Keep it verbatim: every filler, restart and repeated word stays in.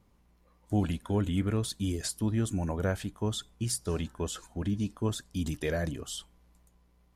Publicó libros y estudios monográficos históricos, jurídicos y literarios.